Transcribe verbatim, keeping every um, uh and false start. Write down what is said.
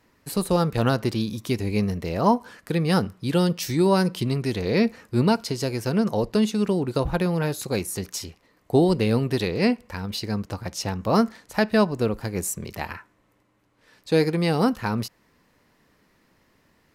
소소한 변화들이 있게 되겠는데요. 그러면 이런 주요한 기능들을 음악 제작에서는 어떤 식으로 우리가 활용을 할 수가 있을지 그 내용들을 다음 시간부터 같이 한번 살펴보도록 하겠습니다. 저희 그러면 다음 시